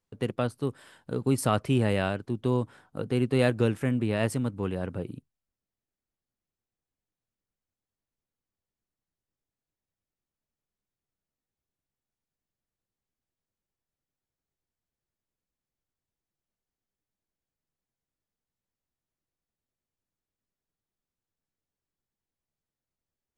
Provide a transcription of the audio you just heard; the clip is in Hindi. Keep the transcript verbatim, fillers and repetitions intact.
तेरे पास तो अ, कोई साथी है यार, तू तो अ, तेरी तो यार गर्लफ्रेंड भी है, ऐसे मत बोल यार भाई।